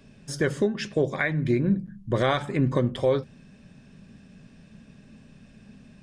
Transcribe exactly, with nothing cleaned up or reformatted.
Als der Funkspruch einging, brach im Kontroll